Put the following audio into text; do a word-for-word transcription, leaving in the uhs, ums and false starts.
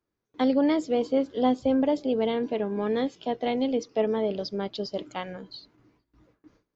Algunas veces las hembras liberan feromonas que atraen el esperma de los machos cercanos.